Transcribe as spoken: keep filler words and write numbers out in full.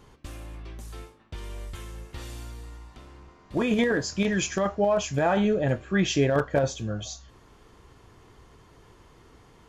We here at Skeeter's Truck Wash value and appreciate our customers.